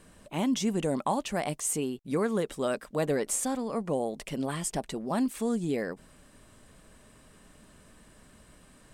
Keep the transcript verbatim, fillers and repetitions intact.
And Juvederm Ultra X C, your lip look, whether it's subtle or bold, can last up to one full year.